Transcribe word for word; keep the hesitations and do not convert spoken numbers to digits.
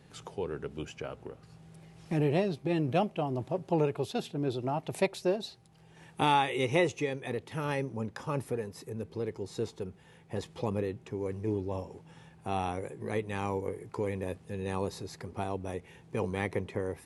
next quarter to boost job growth. And it has been dumped on the po political system, is it not, to fix this? Uh, it has, Jim, at a time when confidence in the political system has plummeted to a new low. Uh, right now, according to an analysis compiled by Bill McIntyre,